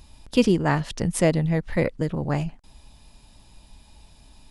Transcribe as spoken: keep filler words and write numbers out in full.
Kitty laughed and said in her pert little way,